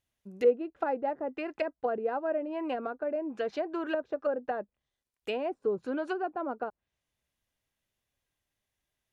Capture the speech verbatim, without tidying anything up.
देगीक फायद्याखातीर ते पर्यावरणीय नेमांकडेन जशें दुर्लक्ष करतात तें सोंसूं नजो जाता म्हाका.